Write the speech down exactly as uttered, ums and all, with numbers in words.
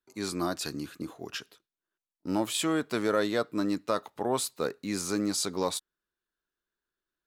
и знать о них не хочет. Но все это, вероятно, не так просто из-за несогласованности.